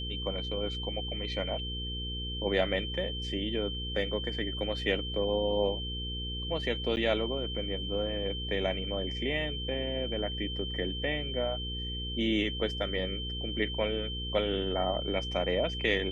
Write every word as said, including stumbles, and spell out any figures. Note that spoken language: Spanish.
y con eso es como comisionar. Obviamente, sí, yo tengo que seguir como cierto, como cierto diálogo dependiendo de- del ánimo del cliente, de la actitud que él tenga y pues también cumplir con, con la- las tareas que él